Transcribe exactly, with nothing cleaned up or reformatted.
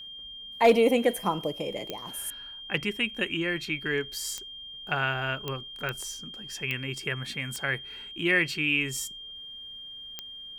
I do think it's complicated, yes. I do think the E R G groups, uh, well, that's like saying an A T M machine, sorry. E R Gs